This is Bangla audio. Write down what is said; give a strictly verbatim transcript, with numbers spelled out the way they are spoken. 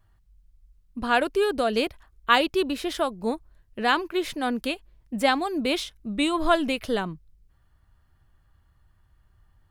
ভারতীয় দলের আইটি বিশেষজ্ঞ রামকৃষ্ণনকে যেমন বেশ বিহ্বল দেখলাম